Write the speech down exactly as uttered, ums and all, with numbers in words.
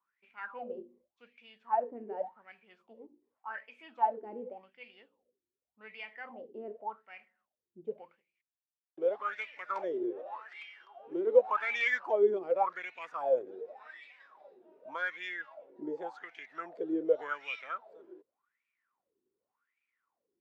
लिफाफे में चिट्ठी झारखंड राजभवन भेजती है और इसी जानकारी देने के लिए मीडियाकर्मी एयरपोर्ट पर जुटे थे। मेरे को अभी तक पता नहीं है, मेरे को पता नहीं है कि कोई ऑर्डर मेरे पास आया है। मैं भी मिसेस को ट्रीटमेंट के लिए मैं गया हुआ था।